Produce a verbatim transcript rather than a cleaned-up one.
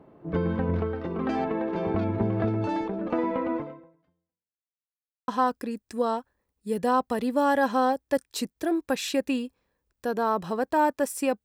क्रीत्वा यदा परिवारः तत् चित्रं पश्यति तदा भवता तस्य